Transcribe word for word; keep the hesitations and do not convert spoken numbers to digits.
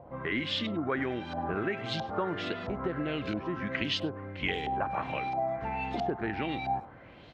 Et ici, nous voyons l'existence éternelle de Jésus-Christ, qui est la parole. Cette légende